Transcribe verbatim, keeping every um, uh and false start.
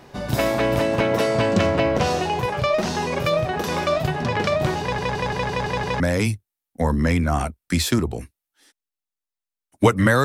May or may not be suitable. What merit